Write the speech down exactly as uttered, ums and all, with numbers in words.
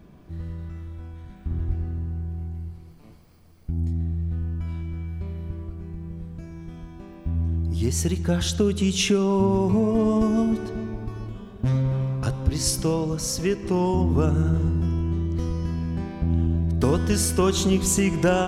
Есть река, что течет от престола святого, тот источник всегда